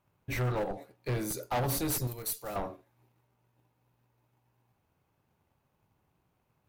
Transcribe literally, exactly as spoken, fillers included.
Journal is Alcest Lewis Brown.